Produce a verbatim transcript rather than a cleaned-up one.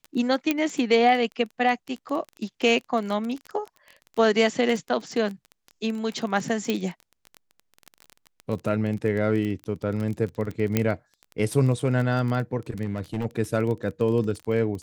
y no tienes idea de qué práctico y qué económico podría ser esta opción y mucho más sencilla. Totalmente, Gaby, totalmente, porque mira, eso no suena nada mal porque me imagino que es algo que a todos les puede gustar.